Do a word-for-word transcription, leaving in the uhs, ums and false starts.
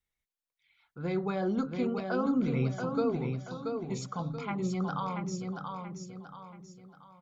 They were looking they were only looking for gold, for gold. His companion answered.